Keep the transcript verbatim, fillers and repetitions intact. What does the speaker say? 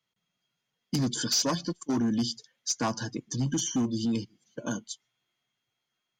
In het verslag dat voor u ligt staat dat hij drie beschuldigingen heeft geuit.